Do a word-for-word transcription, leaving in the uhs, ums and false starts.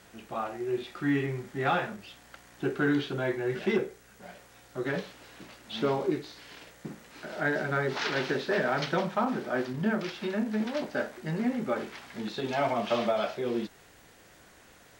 his body that's creating the ions that produce the magnetic right. field. Right. Okay? So it's, I, and I, like I say, I'm dumbfounded. I've never seen anything like that in anybody. And you see now when I'm talking about, I feel these